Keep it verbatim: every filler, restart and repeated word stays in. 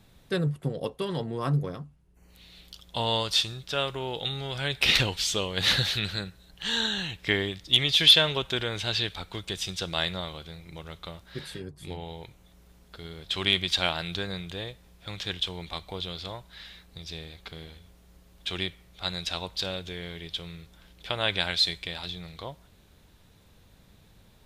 그때는 보통 어떤 업무 하는 거야? 어, 진짜로 업무할 게 없어. 왜냐면은, 그, 이미 출시한 것들은 사실 바꿀 게 진짜 마이너하거든. 뭐랄까, 그치, 그치. 뭐, 그, 조립이 잘 안 되는데, 형태를 조금 바꿔줘서, 이제 그, 조립하는 작업자들이 좀 편하게 할 수 있게 해주는 거?